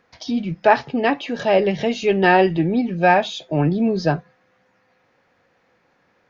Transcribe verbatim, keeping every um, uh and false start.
Elle fait partie du parc naturel régional de Mille Vaches en Limousin.